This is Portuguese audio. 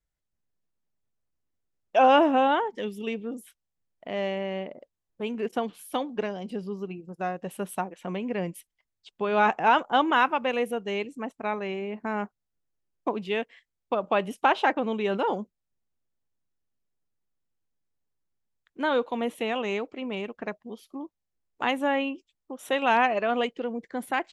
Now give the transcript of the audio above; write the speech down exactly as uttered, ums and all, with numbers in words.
Aham, os livros é, bem gr- são, são grandes, os livros da- dessa saga, são bem grandes. Tipo, eu a- a- amava a beleza deles, mas para ler, ah, o dia po- pode despachar que eu não lia, não. Não, eu comecei a ler o primeiro, Crepúsculo, mas aí, tipo, sei lá, era uma leitura muito cansativa.